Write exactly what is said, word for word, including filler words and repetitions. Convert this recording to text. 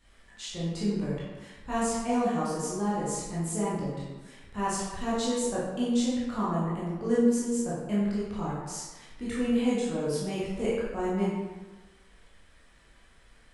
timbered, past alehouses latticed and sanded, past patches of ancient common and glimpses of empty parks, between hedgerows made thick by mid